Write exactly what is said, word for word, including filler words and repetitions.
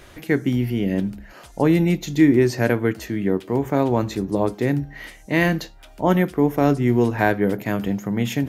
your B V N, all you need to do is head over to your profile once you've logged in, and on your profile you will have your account information